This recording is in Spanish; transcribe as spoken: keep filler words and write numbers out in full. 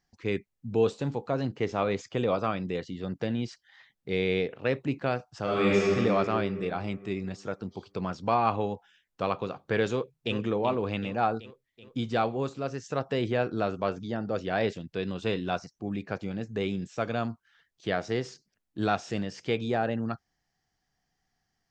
que vos te enfocas en que sabes que le vas a vender. Si son tenis eh, réplicas, sabes que le vas a vender a gente de un estrato un poquito más bajo, toda la cosa. Pero eso engloba lo general y ya vos las estrategias las vas guiando hacia eso. Entonces, no sé, las publicaciones de Instagram que haces, las tienes que guiar en una